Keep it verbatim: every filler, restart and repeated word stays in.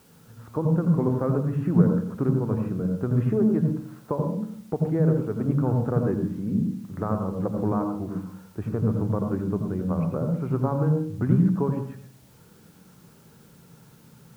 Skąd ten kolosalny wysiłek, który ponosimy? Ten wysiłek jest stąd, po pierwsze, wyniką z tradycji. Dla nas, dla Polaków te święta są bardzo istotne i ważne. Przeżywamy bliskość